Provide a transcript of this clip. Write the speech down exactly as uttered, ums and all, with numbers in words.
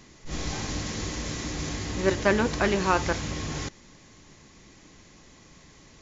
вертолет аллигатор